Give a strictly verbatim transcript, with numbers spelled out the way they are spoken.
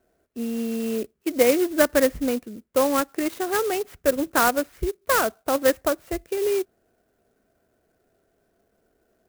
E, e desde o desaparecimento do Tom, a Christian realmente se perguntava se, tá, talvez pode ser que ele